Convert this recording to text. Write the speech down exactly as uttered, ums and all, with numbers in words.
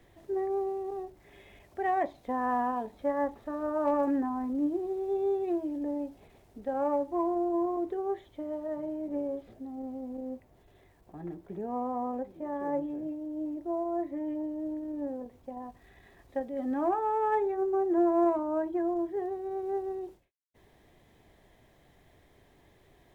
Прощався со мною, милий, до будущей весны. Он клялся и божился с одною мною жить.